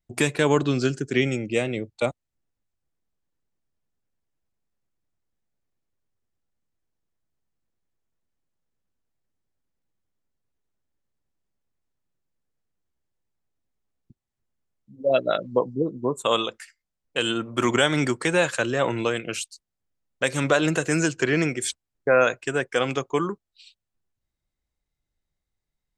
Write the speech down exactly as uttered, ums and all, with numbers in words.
وكده كده برضه نزلت تريننج يعني وبتاع. لا لا، ب- ب- بص اقول لك، البروجرامنج وكده خليها اونلاين قشطه، لكن بقى اللي انت هتنزل تريننج في شركه كده الكلام ده كله.